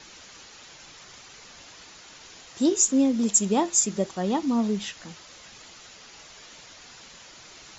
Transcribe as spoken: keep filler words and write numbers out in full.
Песня для тебя всегда твоя малышка.